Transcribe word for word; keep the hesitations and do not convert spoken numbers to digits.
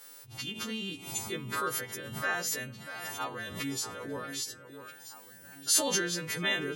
deeply imperfect at best and outright abusive at worst. Soldiers and commanders